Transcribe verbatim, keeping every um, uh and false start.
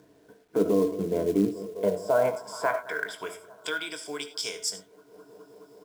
for both humanities and science sectors with thirty to forty kids in